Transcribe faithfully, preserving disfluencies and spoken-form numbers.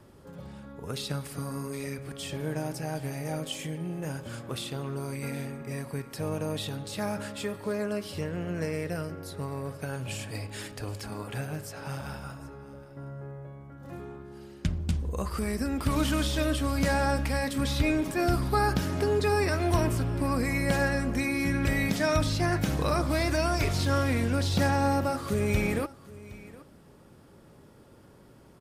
我想风也不知道它该要去哪，我想落叶也会偷偷想家，学会了眼泪当作汗水偷偷的擦。我会等枯树生出芽，开出新的花，等着阳光刺破黑暗，第一缕朝霞。我会等一场雨落下，把回忆都